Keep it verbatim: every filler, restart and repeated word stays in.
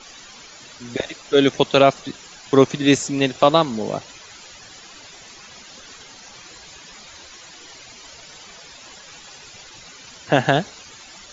Garip böyle fotoğraf, profil resimleri falan mı var? Hı hı.